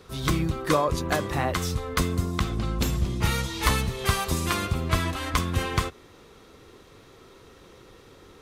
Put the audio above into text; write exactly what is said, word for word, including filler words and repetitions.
You got a pet.